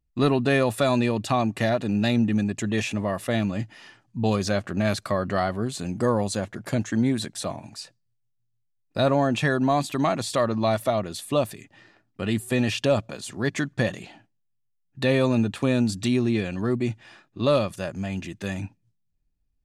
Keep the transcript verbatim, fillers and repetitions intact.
Little Dale found the old tomcat and named him in the tradition of our family, boys after NASCAR drivers and girls after country music songs. That orange-haired monster might have started life out as Fluffy, but he finished up as Richard Petty. Dale and the twins Delia and Ruby loved that mangy thing.